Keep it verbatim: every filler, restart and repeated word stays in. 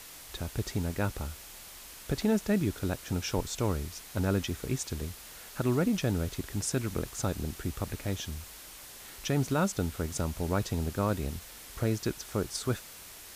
to Petina Gappa. Petina's debut collection of short stories, An Elegy for Easterly, had already generated considerable excitement pre-publication. James Lasdon, for example, writing in The Guardian, praised it for its swift